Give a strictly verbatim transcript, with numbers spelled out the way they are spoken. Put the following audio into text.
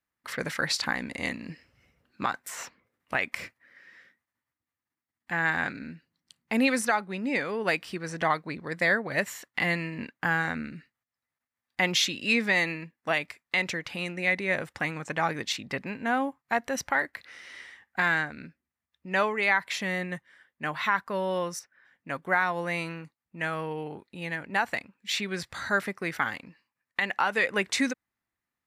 for the first time in months. Like, um, and he was a dog we knew, like he was a dog we were there with. And, um, and she even like entertained the idea of playing with a dog that she didn't know at this park. Um, no reaction, no hackles, no growling, no, you know, nothing. She was perfectly fine. And other, like to the